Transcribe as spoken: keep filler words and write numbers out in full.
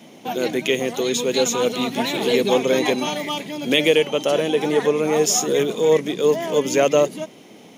बिके हैं, तो इस वजह से अभी भी ये बोल रहे हैं कि महंगे रेट बता रहे हैं, लेकिन ये बोल रहे हैं इस और भी और ज़्यादा